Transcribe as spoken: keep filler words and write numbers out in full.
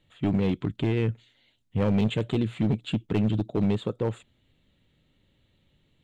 filme aí, porque realmente é aquele filme que te prende do começo até o fim.